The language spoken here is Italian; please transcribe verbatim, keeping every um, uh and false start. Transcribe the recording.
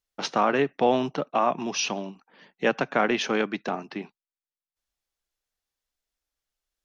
devastare Pont-à-Mousson e attaccare i suoi abitanti.